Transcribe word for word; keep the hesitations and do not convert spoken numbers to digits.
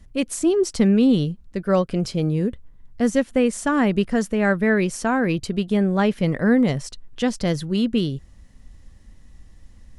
It seems to me, the girl continued, as if they sigh because they are very sorry to begin life in earnest, just as we be.